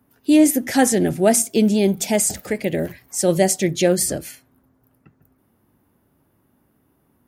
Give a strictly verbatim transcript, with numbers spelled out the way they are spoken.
He is the cousin of West Indian Test cricketer Sylvester Joseph.